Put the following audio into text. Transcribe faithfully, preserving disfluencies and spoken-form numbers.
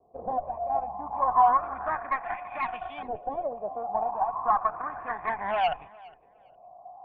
Back out in two cores already. We talked about the headshot machine. We just threw one into headshot, but three kills over here.